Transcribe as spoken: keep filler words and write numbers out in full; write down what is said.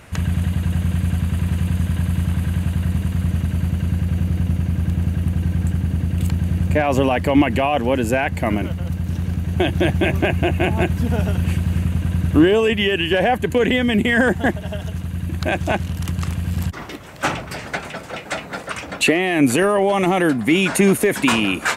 Cows are like, oh my God, what is that coming? Really? Did you, did you have to put him in here? Chan zero one hundred V two fifty.